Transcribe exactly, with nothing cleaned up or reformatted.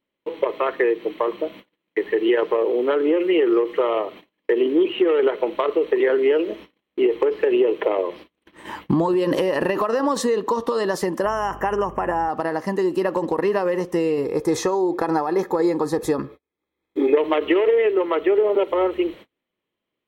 pasajes de comparsa, que sería una el viernes y el otro, el inicio de la comparsa sería el viernes y después sería el sábado. Muy bien, eh, recordemos el costo de las entradas, Carlos, para, para la gente que quiera concurrir a ver este este show carnavalesco ahí en Concepción. Los mayores, los mayores van a pagar